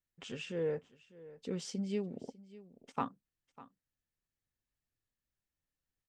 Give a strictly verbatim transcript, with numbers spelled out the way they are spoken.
只是就是星期五放。